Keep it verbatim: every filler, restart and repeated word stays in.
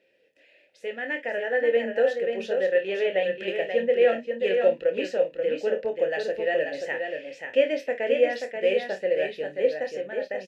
Semana cargada de eventos que puso de relieve la implicación de León y el compromiso del cuerpo con la sociedad leonesa. ¿Qué destacarías de esta celebración, de esta semana tan